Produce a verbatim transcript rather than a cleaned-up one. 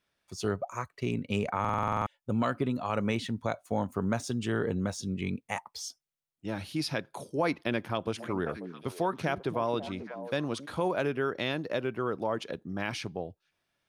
of Octane A I, the marketing automation platform for Messenger and messaging apps. Yeah, he's had quite an accomplished career. Before Captivology, Ben was co-editor and editor-at-large at Mashable.